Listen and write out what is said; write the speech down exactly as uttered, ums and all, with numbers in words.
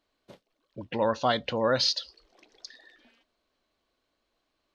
A glorified tourist.